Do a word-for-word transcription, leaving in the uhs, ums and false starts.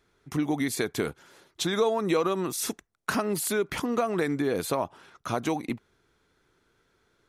불고기 세트, 즐거운 여름 숲캉스 평강랜드에서 가족 입